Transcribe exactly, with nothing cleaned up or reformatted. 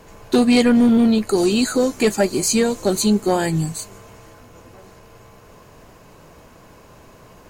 Tuvieron un único hijo que falleció con cinco años.